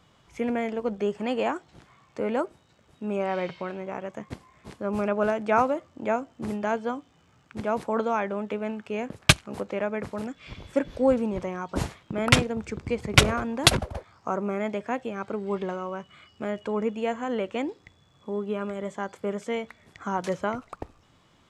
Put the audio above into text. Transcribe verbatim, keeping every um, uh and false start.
इसीलिए मैंने इन लोग को देखने गया तो ये लोग मेरा बेड फोड़ने जा रहे थे। तो मैंने बोला जाओ बे, जाओ बिंदास जाओ, जाओ फोड़ दो, आई डोंट इवन केयर, हमको तेरा बेड फोड़ना। फिर कोई भी नहीं था यहाँ पर। मैंने एकदम चुपके से गया अंदर और मैंने देखा कि यहाँ पर वुड लगा हुआ है। मैंने तोड़ ही दिया था, लेकिन हो गया मेरे साथ फिर से हादसा।